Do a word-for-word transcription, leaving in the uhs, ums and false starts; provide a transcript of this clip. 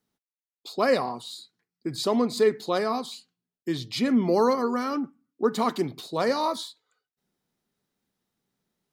Playoffs? Did someone say playoffs? Is Jim Mora around? We're talking playoffs?